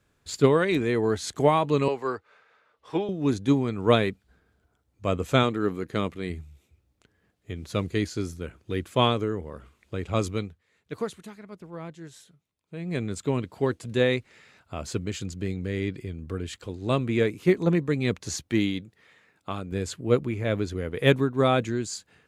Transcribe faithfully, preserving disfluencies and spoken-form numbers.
story. They were squabbling over who was doing right by the founder of the company, in some cases the late father or late husband. And of course, we're talking about the Rogers thing, and it's going to court today. Uh, submissions being made in British Columbia. Here, let me bring you up to speed on this. What we have is we have Edward Rogers,